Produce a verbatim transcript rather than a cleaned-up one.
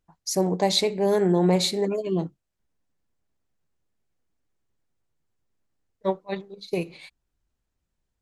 SAMU tá chegando, não mexe nela, não pode mexer.